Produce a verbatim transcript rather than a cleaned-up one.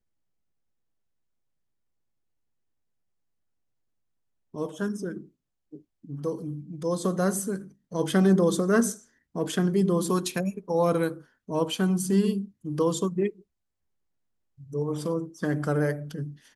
Option से दो दो सौ दस। ऑप्शन ए दो सौ दस, ऑप्शन बी दो सौ छः, और ऑप्शन सी दो सौ बीस। दो सौ छः करेक्ट।